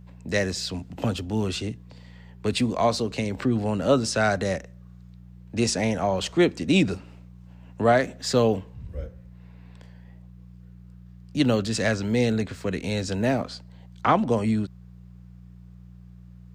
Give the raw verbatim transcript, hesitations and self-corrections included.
that is some bunch of bullshit. But you also can't prove on the other side that this ain't all scripted either, right? So, right. you know, just as a man looking for the ins and outs, I'm going to use